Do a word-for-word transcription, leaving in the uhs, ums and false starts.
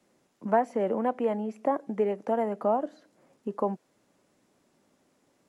Va ser una pianista, directora de cors i compositora.